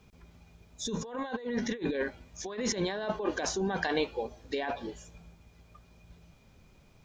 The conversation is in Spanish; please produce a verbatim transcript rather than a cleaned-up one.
Su forma Devil Trigger fue diseñada por Kazuma Kaneko de Atlus.